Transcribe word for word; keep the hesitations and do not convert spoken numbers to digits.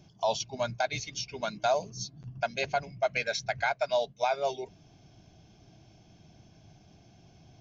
Els comentaris instrumentals també fan un paper destacat en el pla de l'orquestra.